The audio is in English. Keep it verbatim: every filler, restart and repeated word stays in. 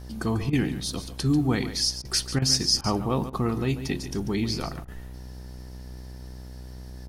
Coherence of two waves expresses how well correlated the waves are.